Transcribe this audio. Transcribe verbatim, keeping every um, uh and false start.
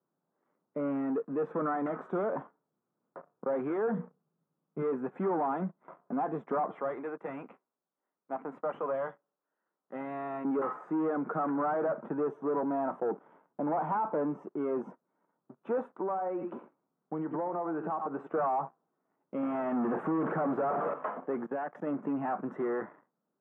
And this one right next to it, right here, is the fuel line, and that just drops right into the tank. Nothing special there. And you'll see them come right up to this little manifold. And what happens is, just like when you're blowing over the top of the straw and the fluid comes up, the exact same thing happens here.